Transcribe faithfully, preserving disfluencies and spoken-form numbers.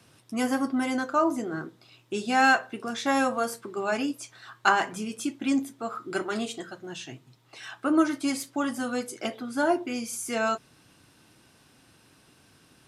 Меня зовут Марина Калдина, и я приглашаю вас поговорить о девяти принципах гармоничных отношений. Вы можете использовать эту запись